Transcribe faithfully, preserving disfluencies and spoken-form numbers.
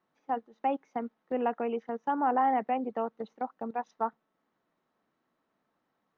sisaldus väiksem, küll aga oli seal sama lääne bränditootest rohkem rasva.